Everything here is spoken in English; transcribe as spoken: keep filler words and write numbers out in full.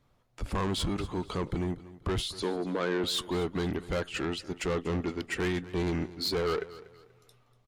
The pharmaceutical company Bristol Myers Squibb manufactures the drug under the trade name Xerit.